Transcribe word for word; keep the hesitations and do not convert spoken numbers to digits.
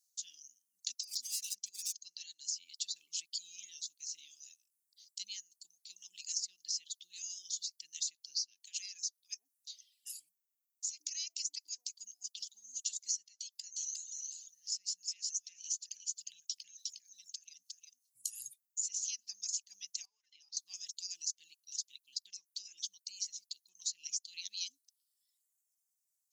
que todos, ¿no? En la antigüedad, cuando eran así hechos a los riquillos o qué sé yo, de, tenían como que una obligación de ser estudiosos y tener ciertas uh, carreras, ¿no? Se cree que este cuate, como otros, como muchos que se dedican a la, se dicen, a la estadística, política, inventario, se sientan básicamente ahora, digamos, no a ver todas las, peli- las películas, perdón, todas las noticias y tú conocen la historia bien,